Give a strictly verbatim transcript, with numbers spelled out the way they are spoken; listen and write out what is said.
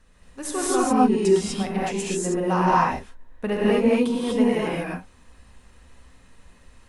This was not only due to my interest in them alive, but it made making a video